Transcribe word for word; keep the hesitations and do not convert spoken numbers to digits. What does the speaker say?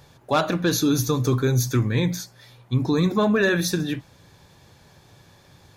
Quatro pessoas estão tocando instrumentos, incluindo uma mulher vestida de